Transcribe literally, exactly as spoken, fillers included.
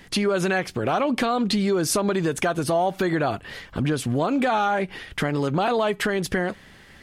to you as an expert. I don't come to you as somebody that's got this all figured out. I'm just one guy trying to live my life transparent.